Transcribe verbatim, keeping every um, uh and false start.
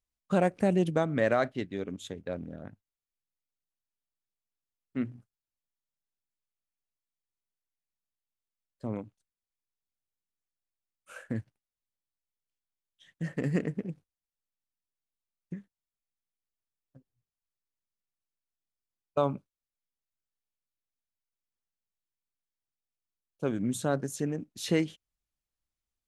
Karakterleri ben merak ediyorum şeyden ya. Hı, tamam. Tamam. Tabii müsaade senin şey